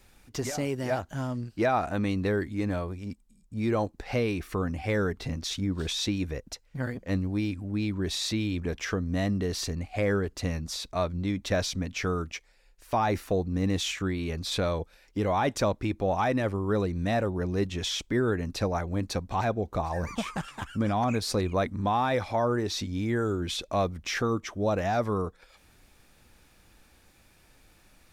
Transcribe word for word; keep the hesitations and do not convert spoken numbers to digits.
to yeah, say that. Yeah. Um, yeah, I mean, there, you know, you, you don't pay for inheritance, you receive it. Right. And we we received a tremendous inheritance of New Testament church, fivefold ministry. And so, you know, I tell people I never really met a religious spirit until I went to Bible college. I mean, honestly, like my hardest years of church, whatever,